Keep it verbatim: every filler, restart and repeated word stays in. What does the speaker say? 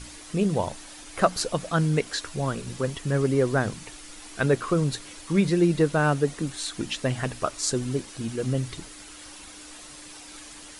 Meanwhile, cups of unmixed wine went merrily around, and the crones greedily devoured the goose which they had but so lately lamented.